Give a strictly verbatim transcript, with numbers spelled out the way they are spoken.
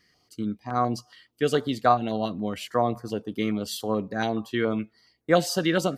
fifteen pounds. Feels like he's gotten a lot more strong. Feels like the game has slowed down to him. He also said he doesn't